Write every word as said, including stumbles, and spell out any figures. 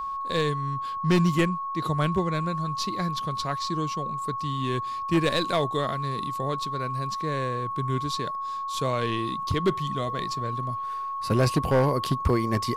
Øhm, men igen, det kommer an på, hvordan man håndterer hans kontraktsituation, fordi øh, det er det alt afgørende i forhold til, hvordan han skal benyttes her. Så øh, kæmpe pil opad til Valdemar. Så lad os lige prøve at kigge på en af de